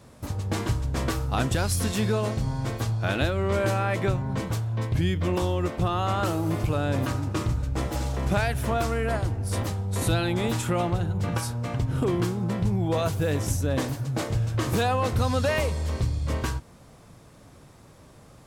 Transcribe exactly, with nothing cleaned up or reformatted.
I'm just a gigolo, and everywhere I go, people know the part I'm playing. Paid for every dance, selling each romance. Ooh, what they say. There will come a day